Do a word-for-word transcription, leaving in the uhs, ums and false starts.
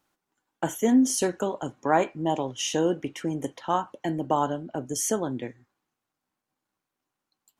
A thin circle of bright metal showed between the top and the bottom of the cylinder.